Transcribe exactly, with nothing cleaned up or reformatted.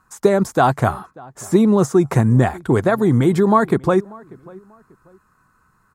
Stamps dot com. Seamlessly connect with every major marketplace.